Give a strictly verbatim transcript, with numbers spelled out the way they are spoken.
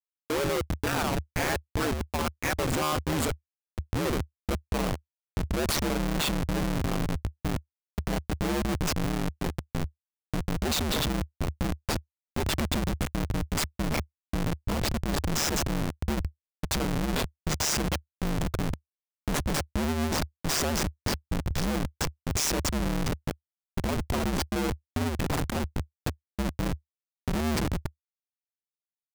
Now, ad-free on Amazon Music.